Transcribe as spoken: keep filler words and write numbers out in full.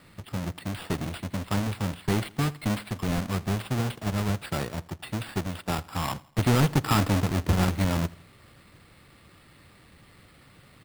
between the two cities. You can find us on Facebook, Instagram, or visit us at our website at the two cities dot com. If you like the content that we put out here on the